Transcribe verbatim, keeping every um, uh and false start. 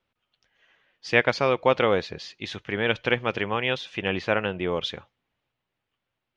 Se ha casado cuatro veces y sus primeros tres matrimonios finalizaron en divorcio.